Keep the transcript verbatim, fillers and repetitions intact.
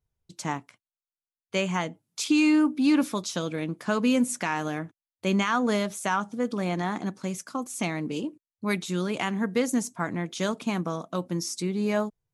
Tech. They had two beautiful children, Kobe and Skylar. They now live south of Atlanta in a place called Serenbe, where Julie and her business partner, Jill Campbell, opened Studio